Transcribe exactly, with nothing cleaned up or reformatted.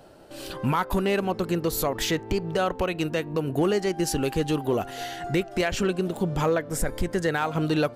মাখনের মতো কিন্তু সফট। সে টিপ দেওয়ার পরে কিন্তু একদম গলে যাইতেছিল এই খেজুরগুলা, দেখতে আসলে কিন্তু খুব ভালো লাগতেছে। আর খেতে যায় না আলহামদুলিল্লাহ